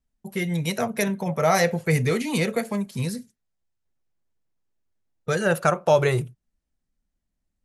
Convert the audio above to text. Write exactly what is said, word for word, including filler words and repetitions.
porque ninguém tava querendo comprar, a Apple perdeu dinheiro com o iPhone quinze. Pois é, ficaram pobres aí.